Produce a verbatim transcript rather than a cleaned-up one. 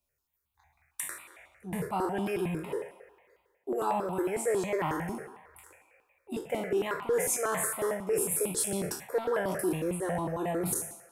do Paulo Neruda, o amor exagerado e também a aproximação desse sentimento com a natureza, o amor à luz